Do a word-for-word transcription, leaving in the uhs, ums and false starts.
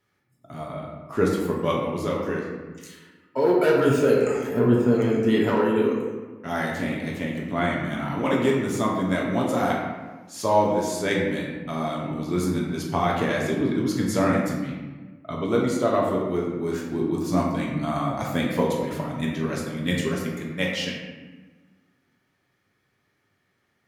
uh, Christopher Butler. What's up, Chris? Oh, everything. Everything indeed. How are you doing? I can't, I can't complain, man. I want to get into something that once I saw this segment, um, was listening to this podcast, it was it was concerning to me. Uh, but let me start off with with with, with, with something uh, I think folks may find interesting, an interesting connection.